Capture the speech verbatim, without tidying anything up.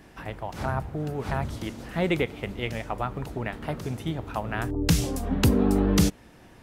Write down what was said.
ใครก่อนกล้าพูดกล้าคิดให้เด็กๆเห็นเองเลยครับว่าคุณครูเนี่ยให้พื้นที่กับเขานะ